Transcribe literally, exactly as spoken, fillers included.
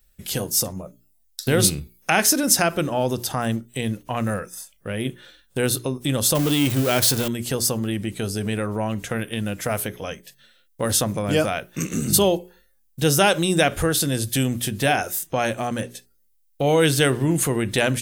killed someone. There's mm. accidents happen all the time in on Earth, right? There's, you know, somebody who accidentally kills somebody because they made a wrong turn in a traffic light or something like yep. that. So does that mean that person is doomed to death by Amit? Or is there room for redemption?